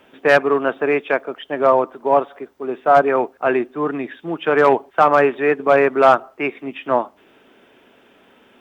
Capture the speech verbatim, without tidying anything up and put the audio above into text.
stebru na sreča kakšnega od gorskih kolesarjev ali turnih smučarjev. Sama izvedba je bila tehnično